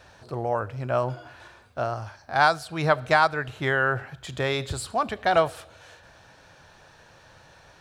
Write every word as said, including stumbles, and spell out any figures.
the Lord, you know. Uh, as we have gathered here today, just want to kind of